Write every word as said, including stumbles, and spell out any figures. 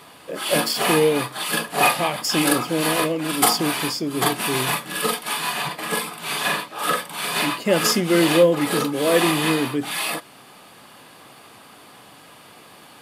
extra epoxy and thrown out onto the surface of the hipper. You can't see very well because of the lighting here, but